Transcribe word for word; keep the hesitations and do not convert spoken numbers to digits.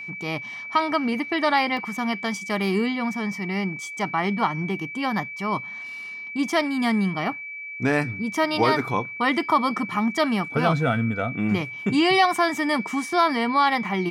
이렇게 황금 미드필더 라인을 구성했던 시절의 이을용 선수는 진짜 말도 안 되게 뛰어났죠. 이천이 년인가요? 네. 이천이 년 월드컵. 월드컵은 그 방점이었고요. 화장실 아닙니다. 음. 네. 이을용 선수는 구수한 외모와는 달리